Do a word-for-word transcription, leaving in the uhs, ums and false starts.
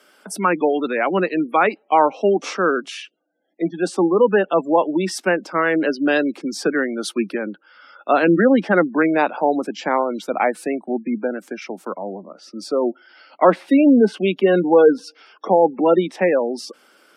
That's my goal today. I want to invite our whole church into just a little bit of what we spent time as men considering this weekend, uh, and really kind of bring that home with a challenge that I think will be beneficial for all of us. And so our theme this weekend was called Bloody Tales.